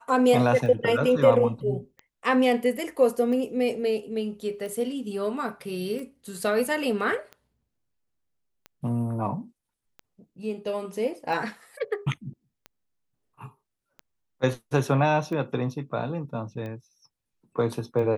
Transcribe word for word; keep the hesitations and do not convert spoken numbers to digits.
A mí, En an- la perdona, y te central se va un montón. interrumpo. A mí antes del costo me, me, me, me inquieta es el idioma, ¿qué? ¿Tú sabes alemán? Mm, no, Y entonces, ah, pues es una ciudad principal, entonces pues esperaría